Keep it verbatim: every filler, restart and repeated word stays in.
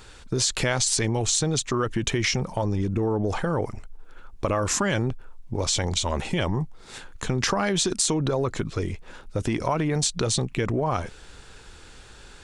This casts a most sinister reputation on the adorable heroine, but our friend, blessings on him, contrives it so delicately that the audience doesn't get why.